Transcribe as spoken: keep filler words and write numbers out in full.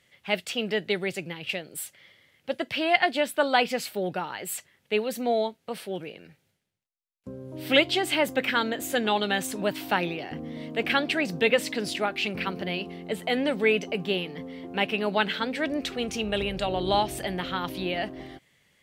have tendered their resignations. But the pair are just the latest Fall Guys. There was more before them. Fletcher's has become synonymous with failure. The country's biggest construction company is in the red again, making a one hundred twenty million dollars loss in the half year,